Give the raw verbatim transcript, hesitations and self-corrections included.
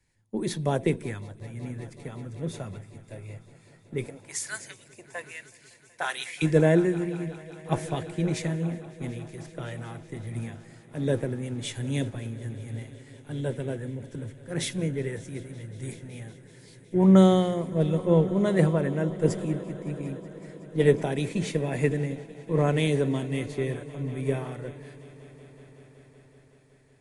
वो इस बातें क़यामत है, यानी क़यामत में साबित किया गया। लेकिन किस तरह साबित किया गया? तारीखी दलाइल के जरिए, आफाकी निशानियां, यानी कि इस कायनात से जड़ियाँ अल्लाह ताला दी निशानियां पाई जांदियां ने, अल्लाह ताला के मुख्तलिफ करिश्मे जिहड़े असीं इहदे विच देखने आ उन्हां वालों उन्हां दे हवाले नाल तज़कीर की गई। जिहड़े तारीखी शवाहिद ने पुराने ज़माने च अंबिया